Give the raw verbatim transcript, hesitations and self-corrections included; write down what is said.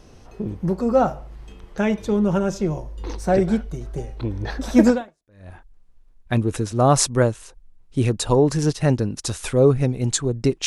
うん、僕が隊長の話を遮っていて聞きづらい。And with his last breath, he had told his attendants to throw him into a ditch